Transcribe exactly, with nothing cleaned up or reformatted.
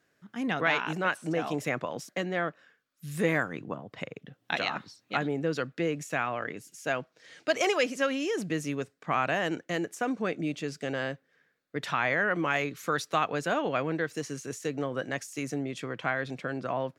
I know right? that. He's not making samples. And they're very well paid jobs. Uh, yeah. Yeah. I mean, those are big salaries. So, but anyway, so he is busy with Prada. And, and at some point, Mucha is going to retire. And my first thought was, oh, I wonder if this is a signal that next season Mucha retires and turns all of